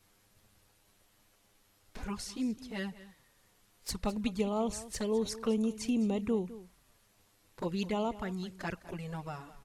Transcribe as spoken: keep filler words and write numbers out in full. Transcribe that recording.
Prosím tě, co pak by dělal s celou sklenicí medu? Povídala paní Karkulinová.